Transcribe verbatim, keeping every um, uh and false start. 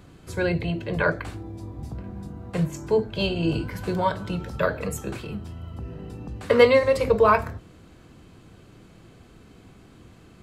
It's really deep and dark and spooky because we want deep, dark, and spooky. And then you're gonna take a black